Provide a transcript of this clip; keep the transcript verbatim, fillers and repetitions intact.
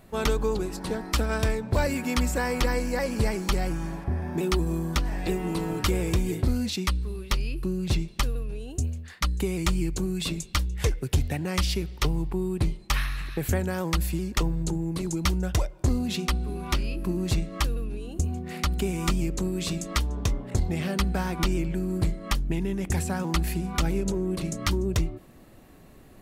Wanna go waste your time? Why you give me side eye, eye, eye, eye? Me woo, me woo, yeah, yeah. Bougie, bougie, bougie. To me, yeah, yeah, bougie. We keep a nice shape, oh booty. My friend I on fee, on boomy, we muna. Bougie, bougie, bougie. To me, yeah, yeah, bougie. Me handbag, me Louis. Me nene kasa on fee, why you moody, moody?